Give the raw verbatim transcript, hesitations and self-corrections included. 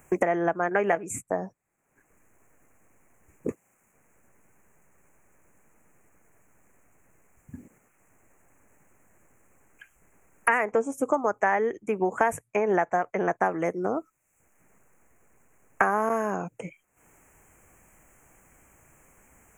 entre la mano y la vista. Ah, entonces tú como tal dibujas en la, tab- en la tablet, ¿no? Ah, ok.